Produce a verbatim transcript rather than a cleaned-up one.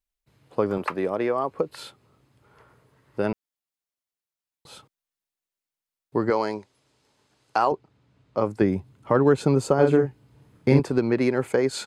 Plug them to the audio outputs. Then we're going out of the hardware synthesizer into the MIDI interface